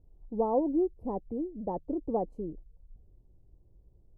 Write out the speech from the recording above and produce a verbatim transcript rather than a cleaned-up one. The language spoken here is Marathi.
वावगी ख्याती दातृत्वाची.